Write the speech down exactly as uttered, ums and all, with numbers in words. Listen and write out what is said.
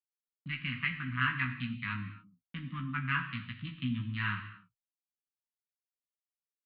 ได้แก้ไขปัญหาอย่างจริงจังเป็นทนปัญหาเศรษฐกิจที่ยุ่งยาก